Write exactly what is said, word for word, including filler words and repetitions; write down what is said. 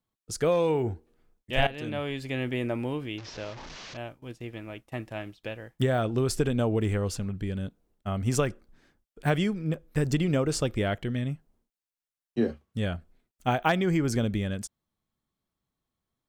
Let's go. Yeah, Captain. I didn't know he was going to be in the movie, so that was even like ten times better. Yeah, Lewis didn't know Woody Harrelson would be in it. Um, he's like, have you, did you notice like the actor, Manny? Yeah. Yeah. I, I knew he was going to be in it.